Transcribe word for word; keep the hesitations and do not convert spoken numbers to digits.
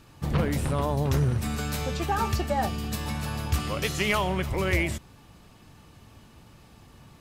Place on earth. Put your dog to bed. But it's the only place